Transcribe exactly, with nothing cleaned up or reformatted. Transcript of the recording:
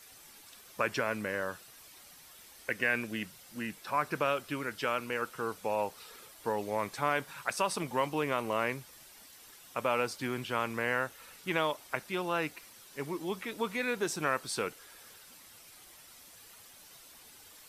by John Mayer. Again, we we talked about doing a John Mayer curveball for a long time. I saw some grumbling online about us doing John Mayer. You know, I feel like, and we'll get, we'll get into this in our episode.